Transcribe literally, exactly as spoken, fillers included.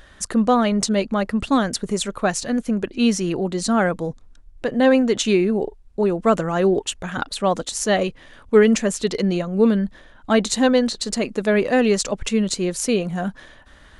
combined to make my compliance with his request anything but easy or desirable. But knowing that you, or, or your brother I ought, perhaps, rather to say, were interested in the young woman, I determined to take the very earliest opportunity of seeing her,